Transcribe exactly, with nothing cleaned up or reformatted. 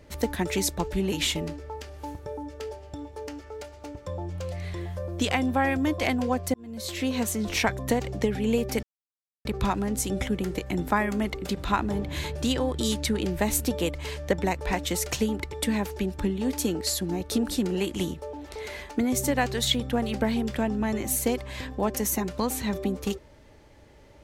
the country's population. The Environment and Water Ministry has instructed the related departments, including the Environment Department, D O E, to investigate the black patches claimed to have been polluting Sungai Kim Kim lately. Minister Datuk Seri Tuan Ibrahim Tuan Man said water samples have been taken